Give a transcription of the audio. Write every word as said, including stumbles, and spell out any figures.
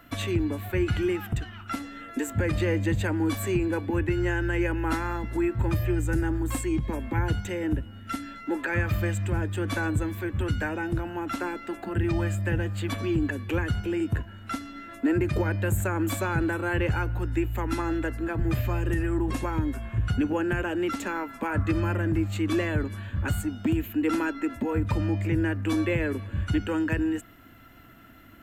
chimba fake lift ndisipejeje cha mutsinga body nyana ya mahaku ikonfuse na musipa bartender mugaya fest wacho tanza mfeto dalanga matatu kuri westera chipinga glad click nendikwata samsanda rare ako difamanda tingamufarire lupanga nibonala ni tough body mara ndichilero asi beef ndi madhi boy kumuklina dundero nitwanga